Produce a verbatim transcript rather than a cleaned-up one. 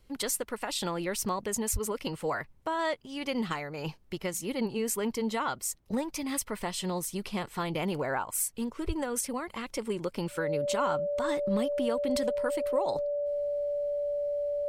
Just the professional your small business was looking for. But you didn't hire me because you didn't use LinkedIn Jobs. LinkedIn has professionals you can't find anywhere else, including those who aren't actively looking for a new job, but might be open to the perfect role.